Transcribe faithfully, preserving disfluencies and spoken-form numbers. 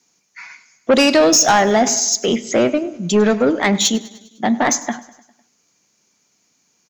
Potatoes are less space saving, durable, and cheap than pasta.